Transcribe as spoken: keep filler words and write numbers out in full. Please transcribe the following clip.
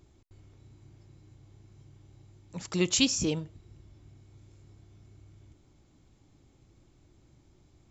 включи семь